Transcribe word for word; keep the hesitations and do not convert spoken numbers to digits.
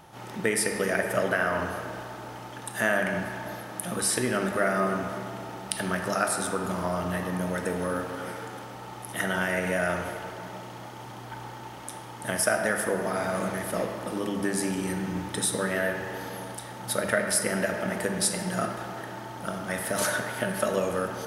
Basically, I fell down and I was sitting on the ground and my glasses were gone. I didn't know where they were. And I, uh, and I sat there for a while and I felt a little dizzy and disoriented. So I tried to stand up and I couldn't stand up. Um, I fell, I kind of fell over.